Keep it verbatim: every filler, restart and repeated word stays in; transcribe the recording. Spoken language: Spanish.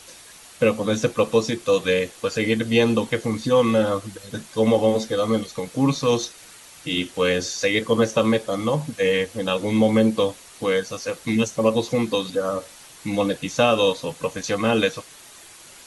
pero con este propósito de pues seguir viendo qué funciona, ver cómo vamos quedando en los concursos y pues seguir con esta meta, ¿no? De en algún momento pues hacer unos trabajos juntos ya monetizados o profesionales